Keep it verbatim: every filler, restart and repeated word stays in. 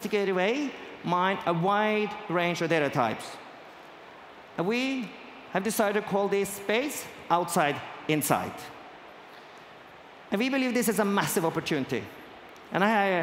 sophisticated way, mine a wide range of data types. And we have decided to call this space outside inside. And we believe this is a massive opportunity. And I